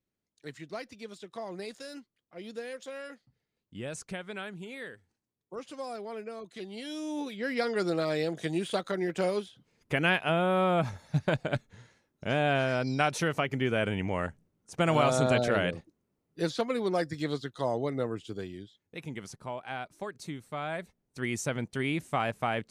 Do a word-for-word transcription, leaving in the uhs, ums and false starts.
if you'd like to give us a call, Nathan, are you there, sir? Yes, Kevin, I'm here. First of all, I want to know, can you, you're younger than I am, can you suck on your toes? Can I? Uh, uh I'm not sure if I can do that anymore. It's been a while uh, since I tried. If somebody would like to give us a call, what numbers do they use? They can give us a call at four two five, three seven three, five five